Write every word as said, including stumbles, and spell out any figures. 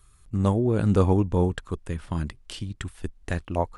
Nowhere in the whole boat could they find a key to fit that lock.